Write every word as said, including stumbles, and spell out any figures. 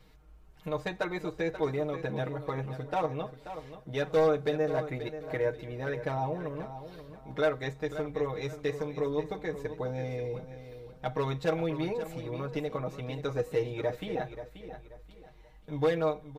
No sé, tal vez ustedes podrían obtener mejores resultados, ¿no? Ya todo depende de la cre creatividad de cada uno, ¿no? Claro que este es un pro este es un producto que se puede aprovechar muy bien si uno tiene conocimientos de serigrafía. Bueno,